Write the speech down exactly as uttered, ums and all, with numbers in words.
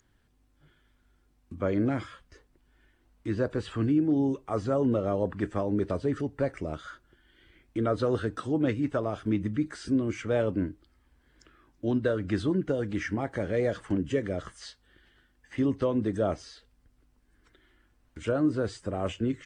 Bei Nacht ist etwas von Himmel a Selner herabgefallen mit a so viel Päcklach, in a solche krumme Hitterlach mit Wichsen und Schwerden, und der gesunder Geschmack a Reach von Jägerts füllt an die Gass. Žense Straschnik